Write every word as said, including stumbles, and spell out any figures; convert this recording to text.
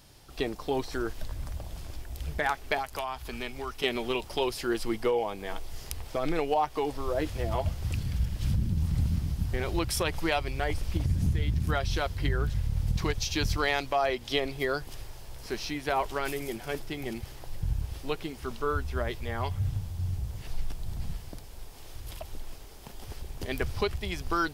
in closer, back, back off, and then work in a little closer as we go on that. So I'm going to walk over right now, and it looks like we have a nice piece of sagebrush up here. Twitch just ran by again here, so she's out running and hunting and looking for birds right now. And to put these birds